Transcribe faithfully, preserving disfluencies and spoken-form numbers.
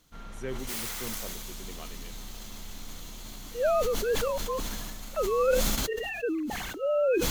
sehr gut Emotionen vermittelt in dem Anime.